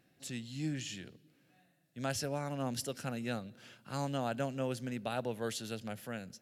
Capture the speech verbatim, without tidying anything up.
to use you. You might say, well, I don't know, I'm still kind of young. I don't know, I don't know as many Bible verses as my friends.